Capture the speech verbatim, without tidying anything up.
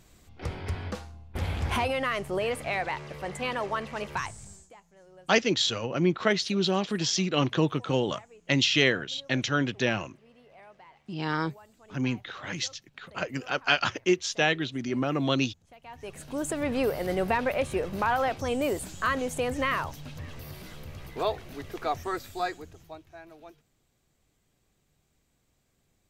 Hangar nine's latest aerobat, the Fontana one twenty-five. I think so. I mean, Christ, he was offered a seat on Coca-Cola and shares and turned it down. Yeah. I mean, Christ, I, I, I, it staggers me the amount of money. Check out the exclusive review in the November issue of Model Airplane News on newsstands now. Well, we took our first flight with the Fontana one.